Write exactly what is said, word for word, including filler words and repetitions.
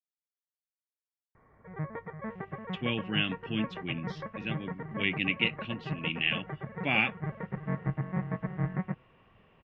twelve round points wins. Is that what we're going to get constantly now? But